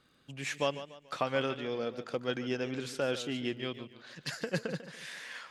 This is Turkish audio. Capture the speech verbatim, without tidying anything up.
Bu düşman kamera diyorlardı. Kamerayı yenebilirse her şeyi yeniyordun.